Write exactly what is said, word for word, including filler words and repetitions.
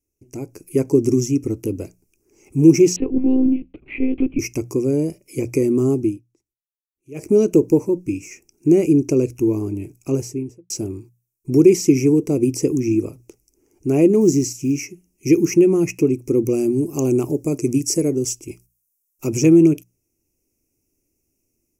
tak jako druzí pro tebe. Můžeš se uvolnit, vše je totiž takové, jaké má být. Jakmile to pochopíš, ne intelektuálně, ale svým srdcem, budeš si života více užívat. Najednou zjistíš, že už nemáš tolik problémů, ale naopak více radosti. A břemeno